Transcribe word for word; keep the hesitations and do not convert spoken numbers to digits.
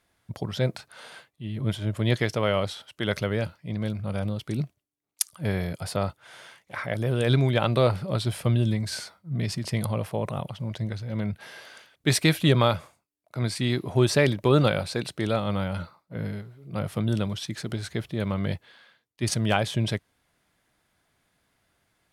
producent. I Odense Symfoniorkester, hvor jeg også spiller klaver indimellem, når der er noget at spille. Øh, og så ja, har jeg lavet alle mulige andre, også formidlingsmæssige ting, og holder foredrag og sådan nogle ting. Så jeg men, beskæftiger mig, kan man sige, hovedsageligt, både når jeg selv spiller, og når jeg, øh, når jeg formidler musik, så beskæftiger jeg mig med det, som jeg synes er